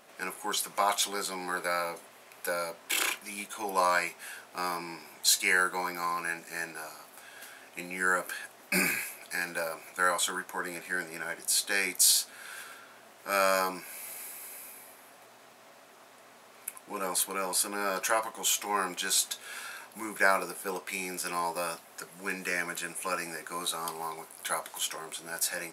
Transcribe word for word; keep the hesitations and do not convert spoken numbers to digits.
and of course the botulism or the the, the E. coli um, scare going on in in, uh, in Europe, and uh, they're also reporting it here in the United States. Um, what else? What else? And a tropical storm just moved out of the Philippines, and all the, the wind damage and flooding that goes on along with tropical storms, and that's heading